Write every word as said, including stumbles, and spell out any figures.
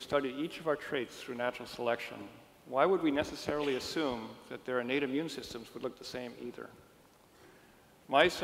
study each of our traits through natural selection, why would we necessarily assume that their innate immune systems would look the same either? Mice